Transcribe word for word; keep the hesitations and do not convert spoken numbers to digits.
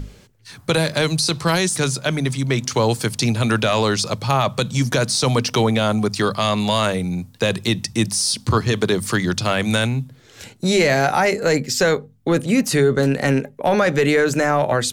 But I, I'm surprised because, I mean, if you make twelve hundred dollars, fifteen hundred dollars a pop, but you've got so much going on with your online that it it's prohibitive for your time then? Yeah, I like, so with YouTube and, and all my videos now are